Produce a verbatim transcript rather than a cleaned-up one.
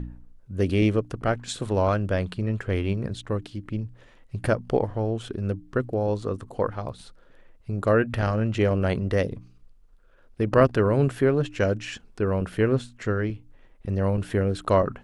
They gave up the practice of law in banking and trading and storekeeping and cut portholes in the brick walls of the courthouse and guarded town and jail night and day. They brought their own fearless judge, their own fearless jury, and their own fearless guard.